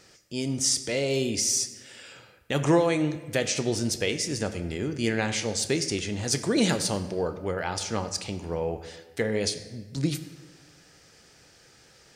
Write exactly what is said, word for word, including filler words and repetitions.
in space. Now, growing vegetables in space is nothing new. The International Space Station has a greenhouse on board where astronauts can grow various leaf